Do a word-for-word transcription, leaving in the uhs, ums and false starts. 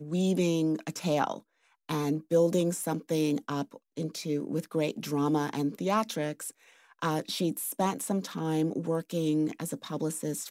weaving a tale and building something up into with great drama and theatrics. Uh, she'd spent some time working as a publicist